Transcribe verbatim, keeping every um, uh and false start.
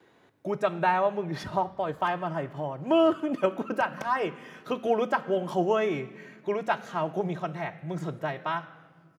กูจำได้ว่ามึงชอบปล่อยไฟมาลัยพรมึงเดี๋ยวกูจัดให้คือกูรู้จักวงเขาเว้ยกูรู้จักเขากูมีคอนแทคมึงสนใจปะ